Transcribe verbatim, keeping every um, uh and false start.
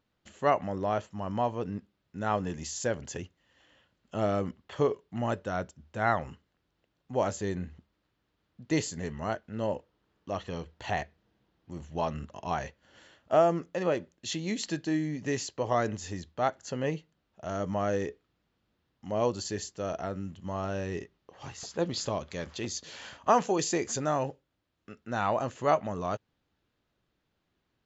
throughout my life, my mother, now nearly seventy, um, put my dad down. What, as in dissing him, right? Not like a pet with one eye. Um, anyway, she used to do this behind his back to me. Uh, my my older sister and my... Let me start again. Jeez. I'm forty-six, and now, now and throughout my life,